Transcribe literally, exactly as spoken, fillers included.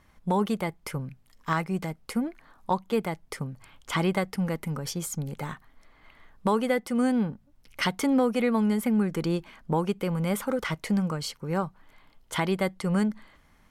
먹이다툼, 아귀다툼, 어깨다툼, 자리다툼 같은 것이 있습니다. 먹이다툼은 같은 먹이를 먹는 생물들이 먹이 때문에 서로 다투는 것이고요. 자리다툼은